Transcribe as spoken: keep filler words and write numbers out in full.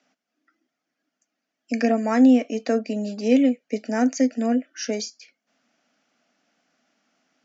игромания итоги недели пятнадцать ноль шесть